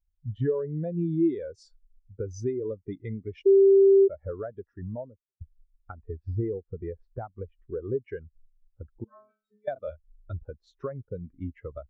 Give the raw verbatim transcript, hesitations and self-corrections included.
During many years, the zeal of the English for hereditary monarchy and his zeal for the established religion had grown together and had strengthened each other.